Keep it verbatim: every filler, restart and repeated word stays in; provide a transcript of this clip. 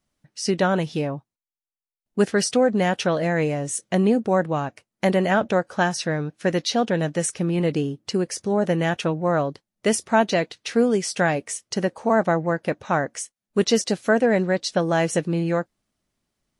Sudonahue. With restored natural areas, a new boardwalk, and an outdoor classroom for the children of this community to explore the natural world, this project truly strikes to the core of our work at Parks, which is to further enrich the lives of New York